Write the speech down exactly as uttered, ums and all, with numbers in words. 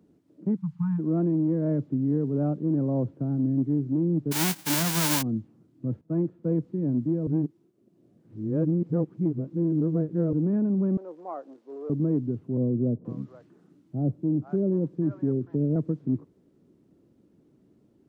Keep a plant running year after year without any lost time injuries means that each and every one must think safety and be able to. Yet he helps you, but the men and women of Martinsville have made this world record. I sincerely appreciate their efforts and